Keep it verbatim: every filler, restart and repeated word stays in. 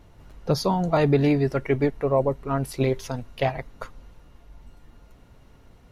The song, I believe, is a tribute to Robert Plant's late son, Carrack.